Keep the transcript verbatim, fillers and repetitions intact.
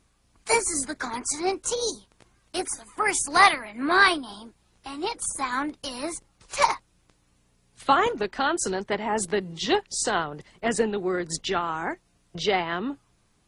This is the consonant T. It's the first letter in my name, and its sound is T. Find the consonant that has the J sound, as in the words jar, jam,